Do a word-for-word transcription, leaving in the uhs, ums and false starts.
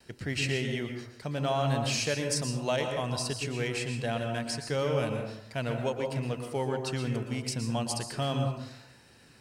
We appreciate you coming on and shedding some light on the situation down in Mexico and kind of what we can look forward to in the weeks and months to come.